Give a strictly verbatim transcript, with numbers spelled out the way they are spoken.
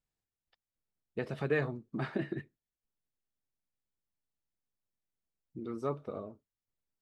يتفاداهم. بالظبط اه.